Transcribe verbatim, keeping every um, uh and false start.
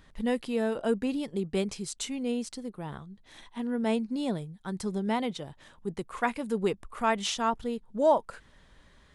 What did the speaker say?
Pinocchio obediently bent his two knees to the ground and remained kneeling until the manager, with the crack of the whip, cried sharply, "Walk!"